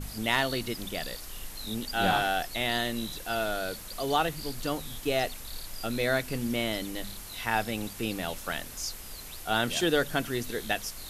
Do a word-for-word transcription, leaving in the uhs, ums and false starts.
Natalie didn't get it. Uh, yeah. And uh, a lot of people don't get American men having female friends. Uh, I'm yeah. sure there are countries that are, that's